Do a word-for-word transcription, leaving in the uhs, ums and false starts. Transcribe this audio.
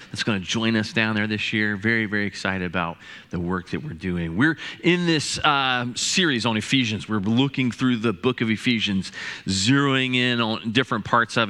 that's going to join us down there this year. Very, very excited about the work that we're doing. We're in this uh, series on Ephesians. We're looking through the book of Ephesians, zeroing in on different parts of it.